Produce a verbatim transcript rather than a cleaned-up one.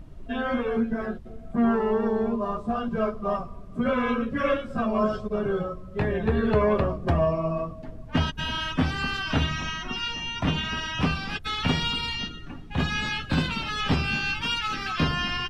Yürürken tuğla sancakla Türk'ün savaşları geliyor da.